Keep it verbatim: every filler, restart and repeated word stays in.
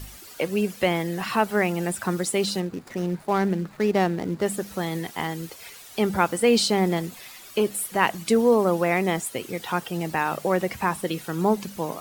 we've been hovering in this conversation between form and freedom and discipline and improvisation. And it's that dual awareness that you're talking about, or the capacity for multiple